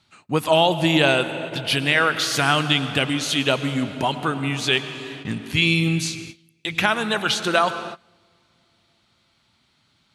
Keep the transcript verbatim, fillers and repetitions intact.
with all the, uh, the generic-sounding W C W bumper music and themes, it kind of never stood out